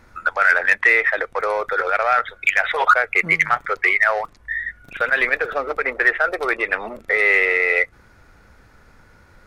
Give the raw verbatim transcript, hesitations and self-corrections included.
bueno, las lentejas, los porotos, los garbanzos y la soja, que mm. tiene más proteína aún, son alimentos que son súper interesantes porque tienen... Eh,